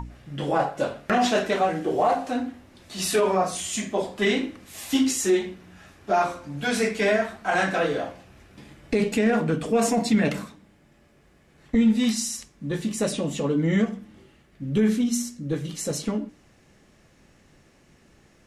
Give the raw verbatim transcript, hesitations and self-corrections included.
droite. Planche latérale droite qui sera supportée, fixée par deux équerres à l'intérieur. Équerre de trois centimètres. Une vis de fixation sur le mur, deux vis de fixation